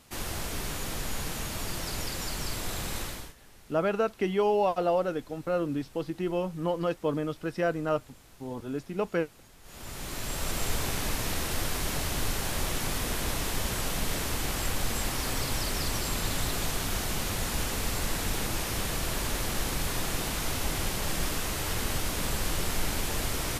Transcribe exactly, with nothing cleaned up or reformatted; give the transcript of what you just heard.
La verdad que yo a la hora de comprar un dispositivo, no, no es por menospreciar ni nada por, por el estilo, pero